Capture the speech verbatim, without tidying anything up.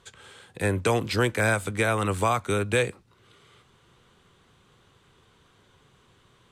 and don't drink a half a gallon of vodka a day.